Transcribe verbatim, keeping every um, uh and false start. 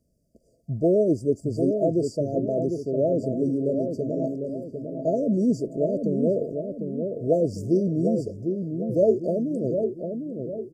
Boys, which was the other side by the Shirelles of Will You Let Me Tonight. Our music, rock and roll, was the music. They emulate